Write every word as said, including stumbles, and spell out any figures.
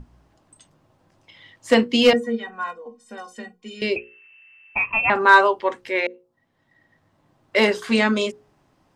sentí ese llamado, o sea, sentí ese llamado porque eh, fui a mí